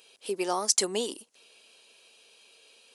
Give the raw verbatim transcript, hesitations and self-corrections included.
He belongs to me.